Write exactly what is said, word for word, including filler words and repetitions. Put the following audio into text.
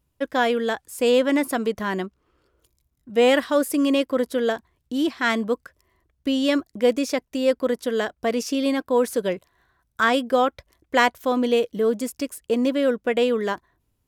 ക്കായുള്ള സേവന സംവിധാനം, വെയർഹൗസിംഗിനെക്കുറിച്ചുള്ള E handbook, PM ഗതിശക്തിയെക്കുറിച്ചുള്ള പരിശീലന കോഴ്സുകൾ, ഐ ഗോട്ട് പ്ലാറ്റ്ഫോമിലെ ലോജിസ്റ്റിക്സ് എന്നിവയുൾപ്പെടെയുള്ള